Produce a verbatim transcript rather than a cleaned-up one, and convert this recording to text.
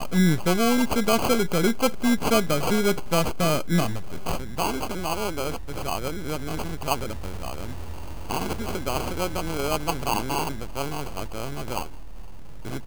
Introduce l'Italia pizza da Zurich pasta nana pizza. Dan is een naam dat is bezaren, dat nooit een zaken dat bezaren. Anders is het dat ze dat dan weer aan de branden, dat dan als dat er maar dat.